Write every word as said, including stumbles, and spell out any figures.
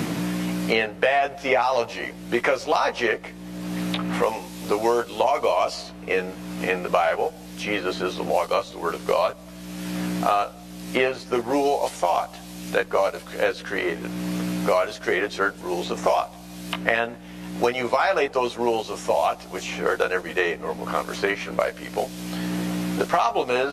in bad theology, because logic, from the word logos in, in the Bible, Jesus is the logos, the Word of God, uh, is the rule of thought that God has created. God has created certain rules of thought. And when you violate those rules of thought, which are done every day in normal conversation by people, the problem is